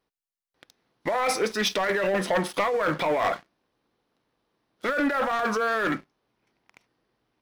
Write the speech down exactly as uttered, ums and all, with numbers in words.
Was ist die Steigerung von Frauenpower? Rinderwahnsinn!